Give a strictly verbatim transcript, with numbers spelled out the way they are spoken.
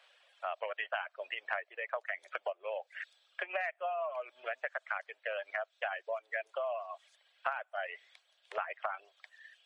ประวัติศาสตร์ของทีมไทยที่ได้เข้าแข่งฟุตบอลโลกครึ่งแรกก็เหมือนจะขาดขาดเกินๆครับจ่ายบอลกันก็พลาดไปหลายครั้ง